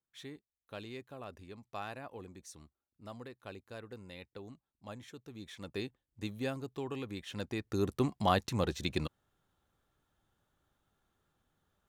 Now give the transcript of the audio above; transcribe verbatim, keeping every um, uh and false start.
പക്ഷേ കളിയേക്കാളധികം പാരാ ഒളിമ്പിക്സും നമ്മുടെ കളിക്കാരുടെ നേട്ടവും മനുഷ്യത്വവീക്ഷണത്തെ, ദിവ്യാംഗത്തോടുള്ള വീക്ഷണത്തെ തീർത്തും മാറ്റിമറിച്ചിരിക്കുന്നു.